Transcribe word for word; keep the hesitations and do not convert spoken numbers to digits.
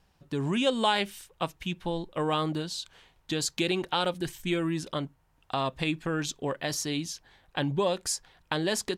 the real life of people around us, just getting out of the theories on uh, papers or essays and books, and let's get